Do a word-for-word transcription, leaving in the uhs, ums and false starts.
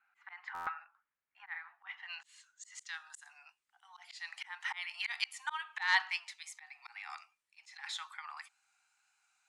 spend time, you know, weapons systems and election campaigning. You know, it's not a bad thing to be spending money on international criminal accounts.